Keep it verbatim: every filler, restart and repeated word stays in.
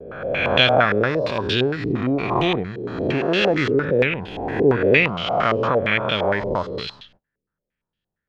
Đà lấy còn dưới ôi ôi ôi ôi ôi ôi ôi ôi ôi ôi